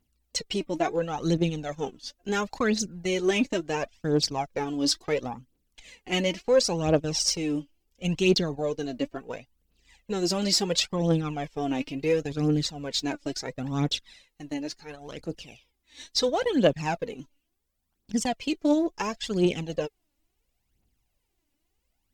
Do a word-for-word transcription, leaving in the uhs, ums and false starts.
to people that were not living in their homes. Now, of course, the length of that first lockdown was quite long, and it forced a lot of us to engage our world in a different way. You know, there's only so much scrolling on my phone I can do. There's only so much Netflix I can watch, and then it's kind of like, okay. So what ended up happening is that people actually ended up